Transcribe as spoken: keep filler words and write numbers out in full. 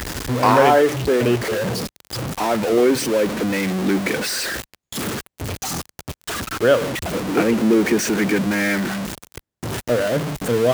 I think I've always liked the name Lucas. Really? I think Lucas is a good name. Okay. For what?